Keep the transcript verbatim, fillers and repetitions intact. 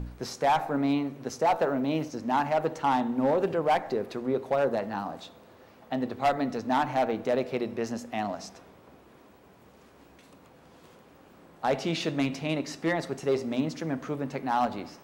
The staff, remain, the staff that remains does not have the time nor the directive to reacquire that knowledge, and the department does not have a dedicated business analyst. I T should maintain experience with today's mainstream improvement technologies.